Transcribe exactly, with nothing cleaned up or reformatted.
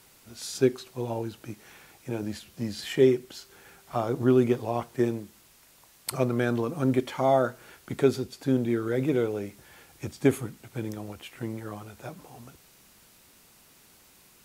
The sixth will always be, you know, these, these shapes uh, really get locked in on the mandolin. On guitar, because it's tuned irregularly, it's different depending on what string you're on at that moment.